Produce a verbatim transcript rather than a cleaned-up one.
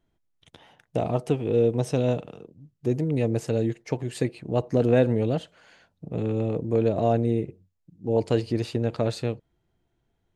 Ya artık e, mesela dedim ya, mesela yük, çok yüksek wattlar vermiyorlar. E, böyle ani voltaj girişine karşı